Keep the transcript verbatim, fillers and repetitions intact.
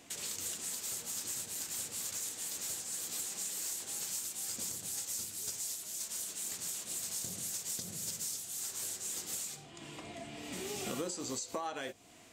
Now this is a spot I